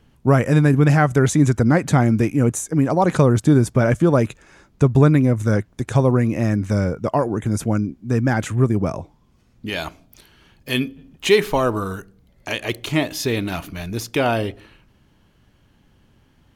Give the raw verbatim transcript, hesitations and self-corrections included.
Right. And then they, when they have their scenes at the nighttime, they, you know, it's, I mean, a lot of colorists do this, but I feel like the blending of the, the coloring and the, the artwork in this one, they match really well. Yeah. And Jay Farber, I, I can't say enough, man. This guy,